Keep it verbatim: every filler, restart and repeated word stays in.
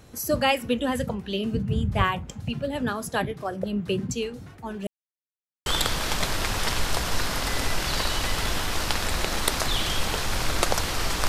So guys, Bintu has a complaint with me that people have now started calling him Bintu on